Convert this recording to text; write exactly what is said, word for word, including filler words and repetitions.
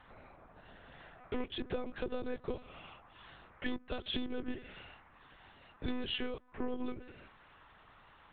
Vyčítam kada neko pýta, či by riešil problémy.